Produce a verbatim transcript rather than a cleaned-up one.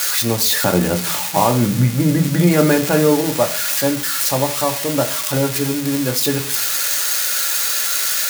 nasıl çıkaracağız? Abi bir, bir, bir, bir dünya mental yorgunluk var. Sen sabah kalktığında karanfilin birinde sıcacık